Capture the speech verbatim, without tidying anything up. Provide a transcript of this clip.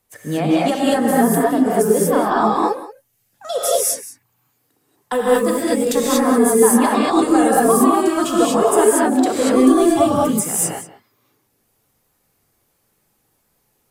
Nie? Ja wiem, że tak wysłyszałam. Nic. Albo wtedy, kiedy czekam na zdanie, on urywa rozmowę i odchodzi do ojca, by zamówić o tej jedynej polityce.